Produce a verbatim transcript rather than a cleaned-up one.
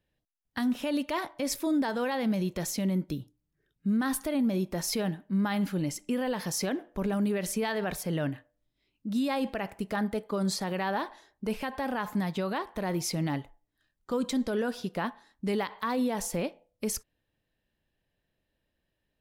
Angélica es fundadora de Meditación en Ti, máster en meditación, mindfulness y relajación por la Universidad de Barcelona, guía y practicante consagrada de Hatha Rajna Yoga tradicional, coach ontológica de la A I A C,